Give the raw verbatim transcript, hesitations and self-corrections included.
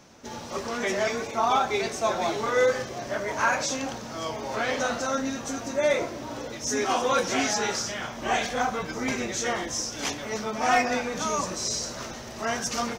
According to every thought, every word, every action. Friends, I'm telling you the truth today. Seek the Lord Jesus, and you have a breathing chance. In the mighty name of Jesus. Friends, come